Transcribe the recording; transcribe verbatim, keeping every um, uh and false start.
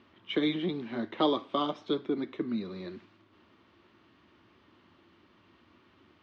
changing her color faster than a chameleon.